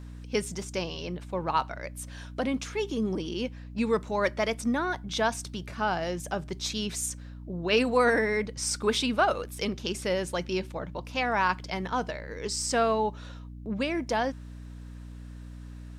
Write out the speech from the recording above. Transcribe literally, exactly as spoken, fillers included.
his disdain for Roberts. But intriguingly, you report that it's not just because of the chief's wayward, squishy votes in cases like the Affordable Care Act and others. So where does